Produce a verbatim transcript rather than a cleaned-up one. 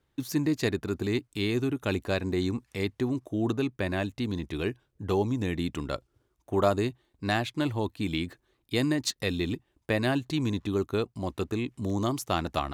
വുൾവ്സിന്റെ ചരിത്രത്തിലെ ഏതൊരു കളിക്കാരന്റെയും ഏറ്റവും കൂടുതൽ പെനാൽറ്റി മിനിറ്റുകൾ ഡോമി നേടിയിട്ടുണ്ട്, കൂടാതെ national hockey league, N H എല്ലിൽ പെനാൽറ്റി മിനിറ്റുകൾക്ക് മൊത്തത്തിൽ മൂന്നാം സ്ഥാനത്താണ്.